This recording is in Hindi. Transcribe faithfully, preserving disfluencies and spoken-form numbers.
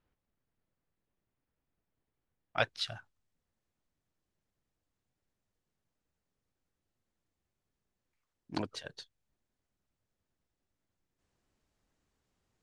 अच्छा। अच्छा अच्छा।